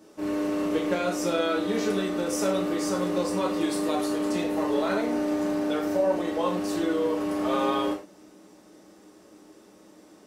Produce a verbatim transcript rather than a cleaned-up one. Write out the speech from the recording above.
Because uh, usually the seven thirty-seven does not use flaps fifteen for the landing, therefore we want to uh,